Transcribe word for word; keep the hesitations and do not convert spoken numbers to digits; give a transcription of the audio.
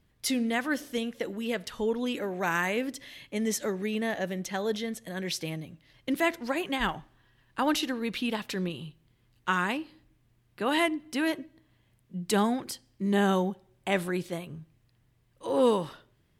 to never think that we have totally arrived in this arena of intelligence and understanding. In fact, right now, I want you to repeat after me. I, go ahead, do it, don't know everything. Oh,